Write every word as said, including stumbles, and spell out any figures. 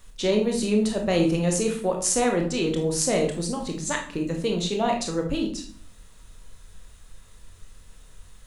Jane resumed her bathing as if what Sarah did or said was not exactly the thing she liked to repeat.